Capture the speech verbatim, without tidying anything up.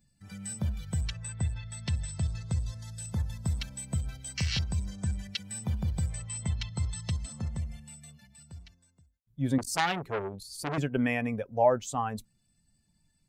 Using sign codes, cities are demanding that large signs